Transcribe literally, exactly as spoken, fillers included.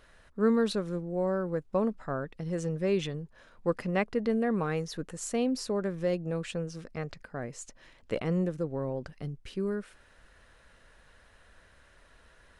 Rumors of the war with Bonaparte and his invasion were connected in their minds with the same sort of vague notions of Antichrist, the end of the world, and pure